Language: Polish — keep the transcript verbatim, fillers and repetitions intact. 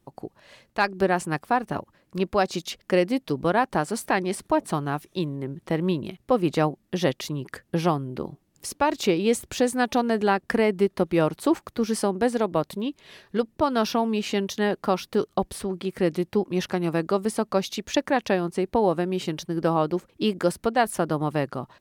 roku. Tak by raz na kwartał nie płacić kredytu, bo rata zostanie spłacona w innym terminie, powiedział rzecznik rządu. Wsparcie jest przeznaczone dla kredytobiorców, którzy są bezrobotni lub ponoszą miesięczne koszty obsługi kredytu mieszkaniowego w wysokości przekraczającej połowę miesięcznych dochodów ich gospodarstwa domowego.